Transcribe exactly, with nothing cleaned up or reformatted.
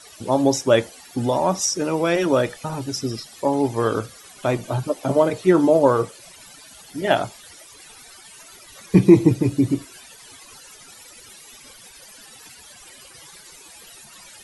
almost like loss in a way, like, oh, this is over. I I, I want to hear more. Yeah.